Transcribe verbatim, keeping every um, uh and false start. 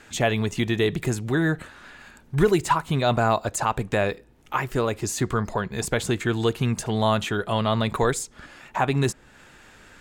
chatting with you today because we're really talking about a topic that I feel like is super important, especially if you're looking to launch your own online course. Having this